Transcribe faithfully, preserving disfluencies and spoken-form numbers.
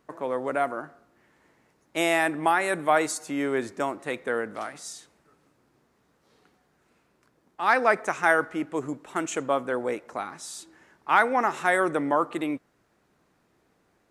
or whatever. And my advice to you is don't take their advice. I like to hire people who punch above their weight class. I want to hire the marketing